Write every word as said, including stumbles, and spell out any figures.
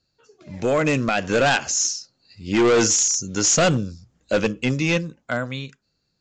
Born in Madras, he was the son of an Indian Army